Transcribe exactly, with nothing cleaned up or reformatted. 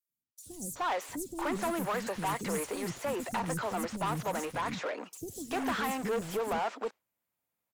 Plus, Quince only works with factories that use safe, ethical, and responsible manufacturing. Get the high-end goods you'll love with